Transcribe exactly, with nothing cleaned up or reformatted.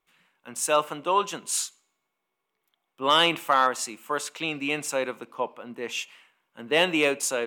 and self-indulgence. Blind Pharisee, first clean the inside of the cup and dish, and then the outside